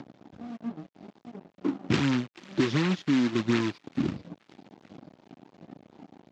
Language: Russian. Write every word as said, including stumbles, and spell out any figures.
Ты женщина или девушка?